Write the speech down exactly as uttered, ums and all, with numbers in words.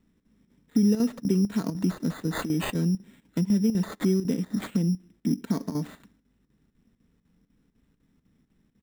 He loved being part of this association and having a skill that he can be proud of.